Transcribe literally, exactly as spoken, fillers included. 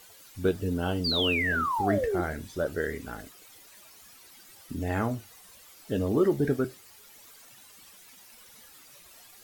but denying knowing him three times that very night. Now, in a little bit of a